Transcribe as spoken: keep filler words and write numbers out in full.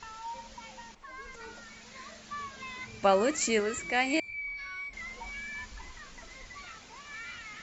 получилось конечно